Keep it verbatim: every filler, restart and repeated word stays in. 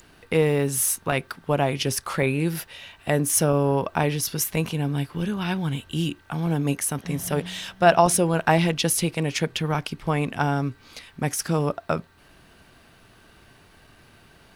is like what I just crave. And so I just was thinking, I'm like, what do I want to eat? I want to make something. Mm-hmm. So, but also when I had just taken a trip to Rocky Point, um, Mexico, uh,